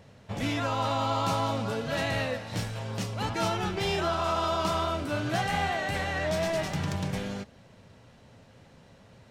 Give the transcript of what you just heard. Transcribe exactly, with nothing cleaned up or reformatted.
Meet on the ledge. We're gonna meet on the ledge.